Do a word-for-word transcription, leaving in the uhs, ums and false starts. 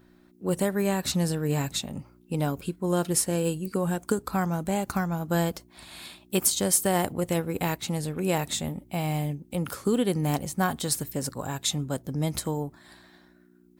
with every action is a reaction. You know, people love to say you go have good karma, bad karma, but it's just that with every action is a reaction. And included in that is not just the physical action, but the mental